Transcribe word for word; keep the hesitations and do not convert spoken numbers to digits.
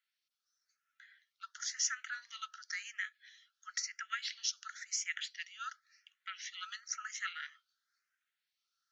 La porció central de la proteïna constitueix la superfície exterior del filament flagel·lar.